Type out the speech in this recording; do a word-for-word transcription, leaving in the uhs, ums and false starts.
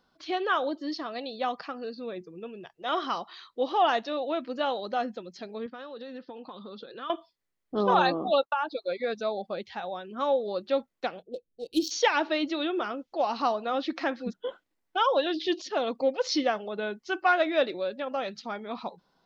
天哪，我只是想跟你要抗生素而已，怎么那么难？然后好，我后来就我也不知道我到底是怎么撑过去，反正我就一直疯狂喝水。然后后来过了八九个月之后，我回台湾，然后我就赶我我一下飞机我就马上挂号，然后去看妇产，然后我就去测了，果不其然，我的这八个月里我的尿道炎从来没有好过。